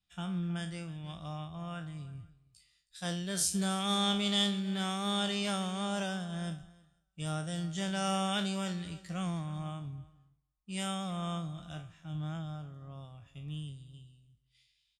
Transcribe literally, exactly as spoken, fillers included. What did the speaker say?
محمد وآله خلصنا من النار يا رب يا ذا الجلال والإكرام يا أرحم الراحمين.